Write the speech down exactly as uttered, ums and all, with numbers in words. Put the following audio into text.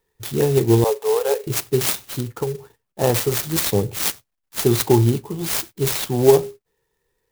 que a reguladora especificam essas lições, seus currículos e sua